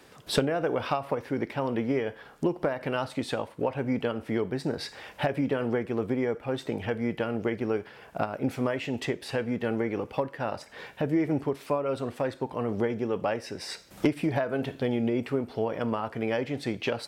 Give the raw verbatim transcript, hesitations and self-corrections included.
So now that we're halfway through the calendar year, look back and ask yourself, what have you done for your business? Have you done regular video posting? Have you done regular uh, information tips? Have you done regular podcasts? Have you even put photos on Facebook on a regular basis? If you haven't, then you need to employ a marketing agency, just